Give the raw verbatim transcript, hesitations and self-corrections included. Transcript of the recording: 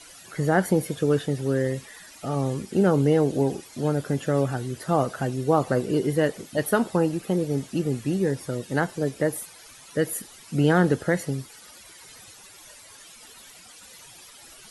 Because I've seen situations where, um, you know, men will want to control how you talk, how you walk. Like, is that at some point you can't even even be yourself, and I feel like that's that's beyond depressing.